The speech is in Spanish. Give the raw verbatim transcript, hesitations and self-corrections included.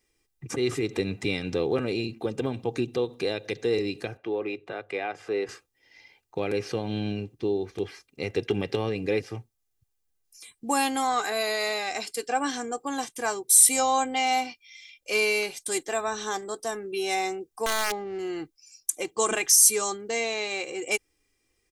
Sí, sí, te entiendo. Bueno, y cuéntame un poquito qué, a qué te dedicas tú ahorita, qué haces, cuáles son tus, tus, este, tus métodos de ingreso. Bueno, eh, estoy trabajando con las traducciones, eh, estoy trabajando también con eh, corrección de